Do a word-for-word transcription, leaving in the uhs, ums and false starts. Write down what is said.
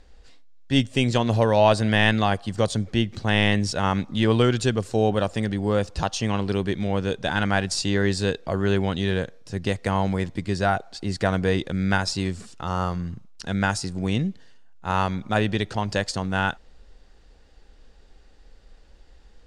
big things on the horizon, man. Like, you've got some big plans. Um, you alluded to before, but I think it'd be worth touching on a little bit more the, the animated series that I really want you to to get going with, because that is going to be a massive, um, a massive win. Um, maybe a bit of context on that.